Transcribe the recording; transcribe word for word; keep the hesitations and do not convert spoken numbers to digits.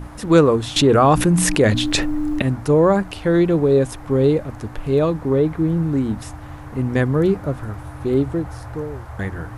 Willow she had often sketched, and Dora carried away a spray of the pale gray-green leaves in memory of her favorite story writer.